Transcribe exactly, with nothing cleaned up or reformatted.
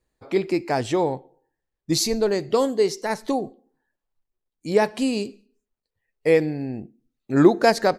aquel que cayó, diciéndole, ¿dónde estás tú? Y aquí, en Lucas capítulo